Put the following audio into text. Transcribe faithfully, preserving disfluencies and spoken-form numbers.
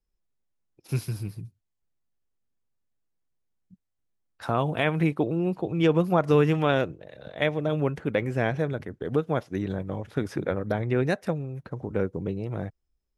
Không, em thì cũng cũng nhiều bước ngoặt rồi, nhưng mà em vẫn đang muốn thử đánh giá xem là cái, cái bước ngoặt gì là nó thực sự là nó đáng nhớ nhất trong trong cuộc đời của mình ấy mà.